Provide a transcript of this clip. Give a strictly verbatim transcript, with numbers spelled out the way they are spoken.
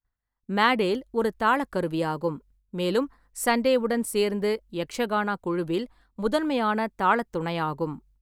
Model ஒரு தாளக் கருவியாகும், மேலும் சண்டேவுடன் சேர்ந்து யக்ஷகானா குழுவில் முதன்மையான தாளத் துணையாகும்.